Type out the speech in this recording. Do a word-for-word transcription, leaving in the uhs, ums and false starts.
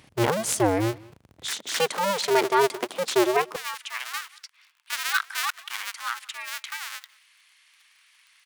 No, sir. Sh- she told me she went down to the kitchen directly after I left, and did not come up again until after I returned.